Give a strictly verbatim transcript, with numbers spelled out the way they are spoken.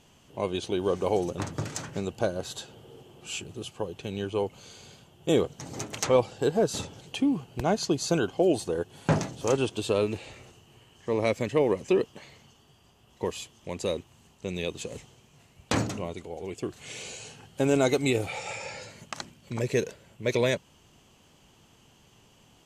obviously rubbed a hole in in the past. Shit, this is probably ten years old. Anyway, well, it has two nicely centered holes there, so I just decided to drill a half inch hole right through it. Of course, one side, then the other side. Don't have to go all the way through. And then I got me a make it make a lamp